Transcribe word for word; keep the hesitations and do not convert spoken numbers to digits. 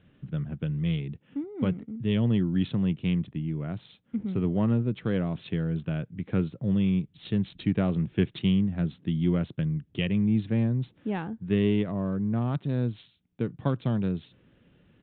of them have been made, mm. but they only recently came to the U S Mm-hmm. So the one of the trade-offs here is that because only since two thousand fifteen has the U S been getting these vans, yeah. they are not as, the parts aren't as